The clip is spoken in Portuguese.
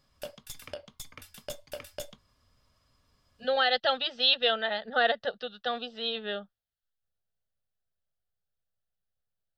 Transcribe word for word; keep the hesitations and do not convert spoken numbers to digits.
Não era tão visível, né? Não era t- tudo tão visível.